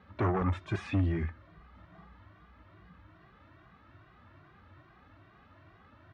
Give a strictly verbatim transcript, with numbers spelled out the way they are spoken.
Don't want to see you.